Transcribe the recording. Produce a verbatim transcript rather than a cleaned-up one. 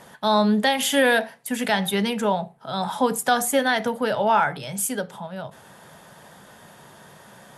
嗯，但是就是感觉那种，嗯，后期到现在都会偶尔联系的朋友。